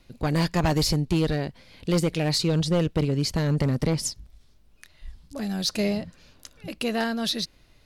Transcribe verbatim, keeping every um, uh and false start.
quan acaba de sentir les declaracions del periodista Antena tres? Bueno, és que queda, no sé